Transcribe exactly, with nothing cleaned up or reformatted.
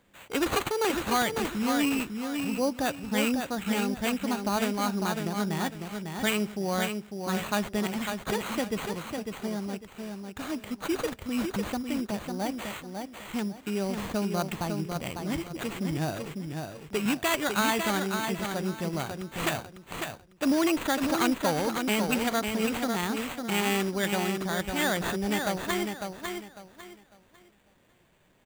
It was just on my heart to really, really woke up praying for him, praying for my father-in-law whom I've never met, praying for my husband. And I just said this little prayer, I'm like, God, could you just please do something that lets him feel so loved by you today? Let him just know that you've got your eyes on him and just let him feel loved. So, the morning starts to unfold, and we have our plans for Mass, and we're going to our parish, and then at the last